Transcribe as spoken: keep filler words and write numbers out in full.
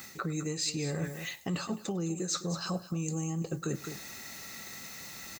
degree this year, and hopefully this will help me land a good